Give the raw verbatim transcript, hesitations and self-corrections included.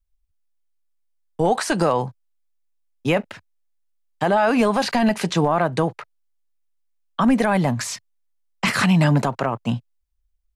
Hawkse girl? Jep. Hulle hou heel waarskynlik vir Joara dop. Ami draai links. Ek gaan nie nou met haar praat nie.